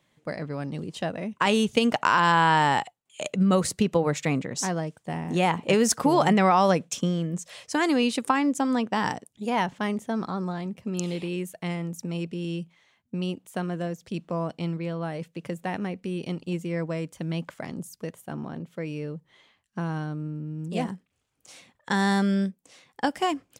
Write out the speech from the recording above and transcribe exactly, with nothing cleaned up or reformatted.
where everyone knew each other? I think uh, most people were strangers. I like that. Yeah, it was cool. cool. And they were all like teens. So anyway, you should find something like that. Yeah, find some online communities and maybe meet some of those people in real life, because that might be an easier way to make friends with someone for you. Um, yeah. yeah. Um, okay.